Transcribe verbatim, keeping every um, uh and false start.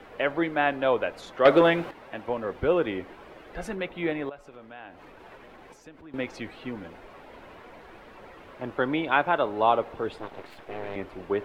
every man know that struggling and vulnerability doesn't make you any less of a man. It simply makes you human. And for me, I've had a lot of personal experience with